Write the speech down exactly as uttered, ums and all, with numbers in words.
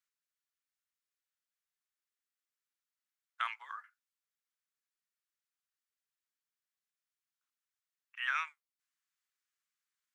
Tambor. Piano.